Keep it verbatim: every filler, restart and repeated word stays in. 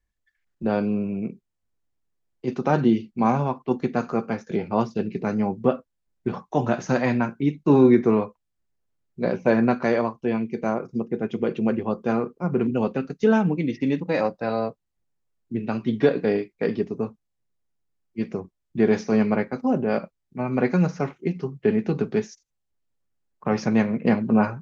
Dan itu tadi, malah waktu kita ke pastry house dan kita nyoba, loh kok nggak seenak itu gitu loh. Nggak seenak kayak waktu yang kita sempat kita coba cuma di hotel. Ah bener-bener hotel kecil lah, mungkin di sini tuh kayak hotel bintang tiga kayak kayak gitu tuh. Gitu. Di restonya mereka tuh ada, malah mereka nge-serve itu. Dan itu the best croissant yang yang pernah